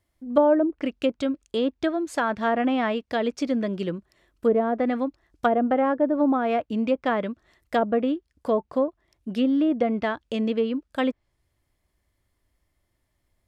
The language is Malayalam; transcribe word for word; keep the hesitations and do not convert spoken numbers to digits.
ഫുട്ബോളും ക്രിക്കറ്റും ഏറ്റവും സാധാരണയായി കളിച്ചിരുന്നെങ്കിലും പുരാതനവും പരമ്പരാഗതവുമായ ഇന്ത്യക്കാരും കബഡി, ഖോ ഖോ, ഗില്ലി ദണ്ഡ എന്നിവയും കളി